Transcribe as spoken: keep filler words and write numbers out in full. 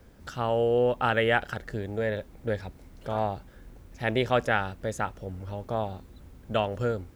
เขาอารยะขัดขืนด้วยด้วยครับก็แทนที่เขาจะไปสระผมเขาก็ดองเพิ่ม